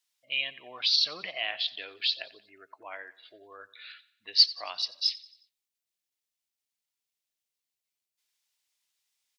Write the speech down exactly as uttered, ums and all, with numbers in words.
and or soda ash dose that would be required for this process.